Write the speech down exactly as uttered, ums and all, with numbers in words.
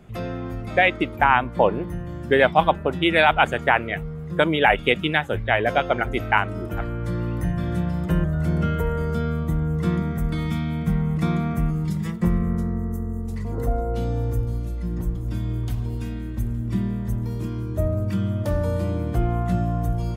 ได้ติดตามผลโดยเฉพาะกับคนที่ได้รับอัศจรรย์เนี่ยก็มีหลายเคสที่น่าสนใจแล้วก็กำลังติดตามอยู่ครับ